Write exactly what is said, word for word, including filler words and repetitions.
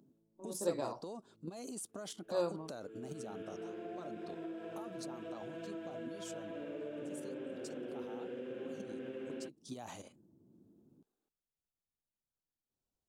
उस समय तो मैं इस प्रश्न का उत्तर नहीं जानता था, परंतु अब जानता हूँ कि परमेश्वर ने जिसे उचित कहा वही उचित किया है।